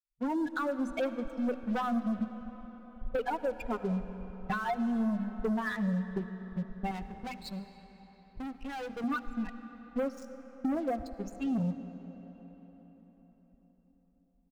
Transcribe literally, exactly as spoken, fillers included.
When I was able to look round me, the other trouble, I mean the man with the fair complexion, who carried the knapsack, was nowhere to be seen.